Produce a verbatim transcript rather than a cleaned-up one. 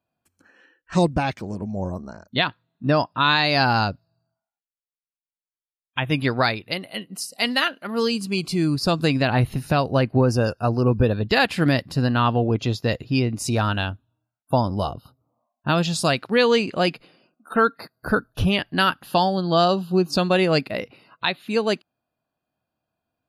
held back a little more on that. Yeah. No, I uh, I think you're right. And and and that leads me to something that I felt like was a, a little bit of a detriment to the novel, which is that he and Sienna fall in love. I was just like, really? Like, Kirk Kirk can't not fall in love with somebody? Like, I, I feel like